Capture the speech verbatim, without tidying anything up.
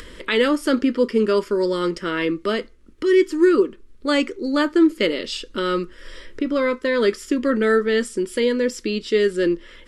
I know some people can go for a long time, but but it's rude. Like, let them finish. Um, people are up there, like, super nervous and saying their speeches, and